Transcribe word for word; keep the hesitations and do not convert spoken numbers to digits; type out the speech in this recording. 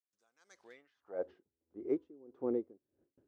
Dynamic range stretch, the H E one twenty can